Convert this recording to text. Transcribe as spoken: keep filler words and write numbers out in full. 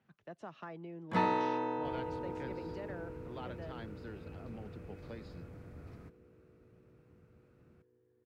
That's a high noon lunch. Well, that's Thanksgiving dinner. A lot of then... times there's uh, multiple places.